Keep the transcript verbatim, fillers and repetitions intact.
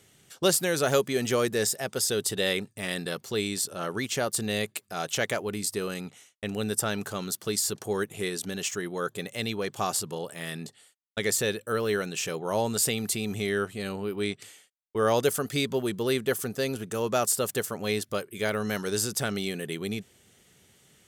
Listeners, I hope you enjoyed this episode today, and uh, please uh, reach out to Nick, uh, check out what he's doing, and when the time comes, please support his ministry work in any way possible. And like I said earlier in the show, we're all on the same team here. You know, we, we we're all different people. We believe different things. We go about stuff different ways, but you got to remember, this is a time of unity. We need